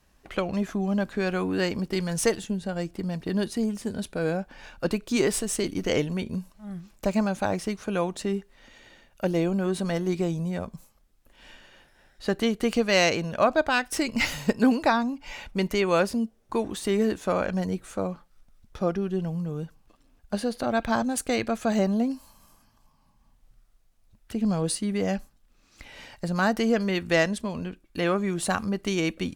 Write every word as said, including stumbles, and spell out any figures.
ploven i furen og kører derud af med det, man selv synes er rigtigt. Man bliver nødt til hele tiden at spørge. Og det giver sig selv i det almene. Mm. Der kan man faktisk ikke få lov til at lave noget, som alle ikke er enige om. Så det, det kan være en op ad bakke ting nogle gange, men det er jo også en god sikkerhed for, at man ikke får påduttet nogen noget. Og så står der partnerskaber for handling. Det kan man også sige, vi er. Altså meget af det her med verdensmålene laver vi jo sammen med D A B,